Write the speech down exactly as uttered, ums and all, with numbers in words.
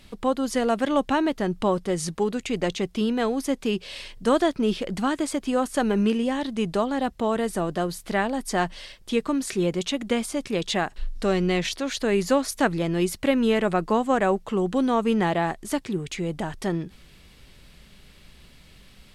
poduzela vrlo pametan potez budući da će time uzeti dodatnih dvadeset osam milijardi dolara poreza od Australaca tijekom sljedećeg desetljeća. To je nešto što je izostavljeno iz premijerova govora u klubu novinara, zaključuje Dutton.